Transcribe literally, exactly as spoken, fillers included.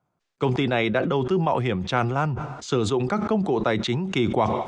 Công ty này đã đầu tư mạo hiểm tràn lan, sử dụng các công cụ tài chính kỳ quặc